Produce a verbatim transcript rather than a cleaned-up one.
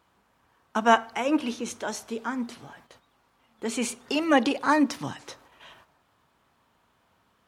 Aber eigentlich ist das die Antwort. Das ist immer die Antwort.